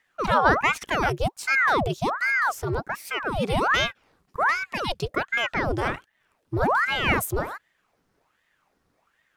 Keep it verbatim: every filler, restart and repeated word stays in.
र अगस्टका लागि चेन्नईदेखि दिल्लीसम्मको सबै रेलवे कुनै पनि टिकट नपाउँदा म निराशमा